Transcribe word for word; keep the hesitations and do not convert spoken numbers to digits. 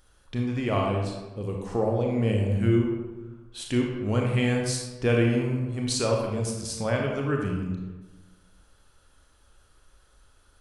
into the eyes of a crawling man who, stooped, one hand steadying himself against the slant of the ravine,